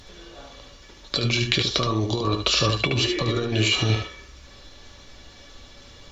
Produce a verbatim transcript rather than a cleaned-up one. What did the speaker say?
Таджикистан, город Шартуз, пограничный.